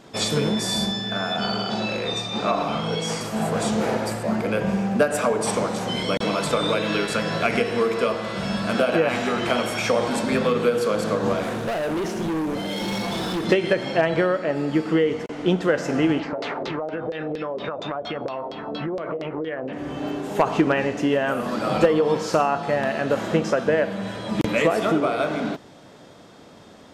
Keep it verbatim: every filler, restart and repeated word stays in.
Students? Uh, it's, oh, it's frustrating as fuck. And it, that's how it starts for me. Like when I start writing lyrics, I, I get worked up, and that yeah. anger kind of sharpens me a little bit, so I start writing. Yeah, at least you you take that anger and you create interesting lyrics, rather than, you know, just writing about you are angry and fuck humanity and no, no, they no. all suck and, and the things like that. You hey, try it's not to, about, I mean,